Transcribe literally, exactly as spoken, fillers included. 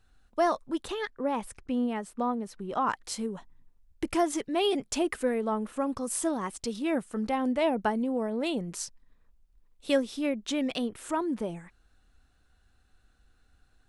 Well, we can't risk being as long as we ought to, because it mayn't take very long for Uncle Silas to hear from down there by New Orleans. He'll hear Jim ain't from there.